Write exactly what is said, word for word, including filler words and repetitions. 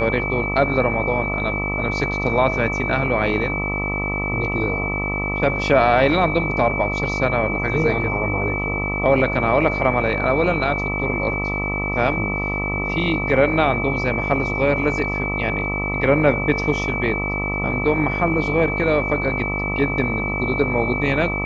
الصواريخ دول قبل رمضان انا انا مسكته طلعت ميتين اهله عيلين. ليه كده يا عم؟ شاب شا... عيلين عندهم بتاع أربعتاشر سنه ولا حاجه ليه زي يا عم كده. حرام عليك يعني. اقول لك انا هقول لك حرام عليا. انا اولا انا قاعد في الدور الارضي، فاهم؟ مم. في جيراننا عندهم زي محل صغير لازق في، يعني جيراننا في بيت في وش البيت عندهم محل صغير كده. فجأة جد جد من الجدود الموجودين هناك